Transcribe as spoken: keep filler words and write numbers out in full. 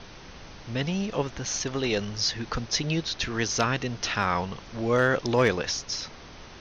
Many of the civilians who continued to reside in town were loyalists.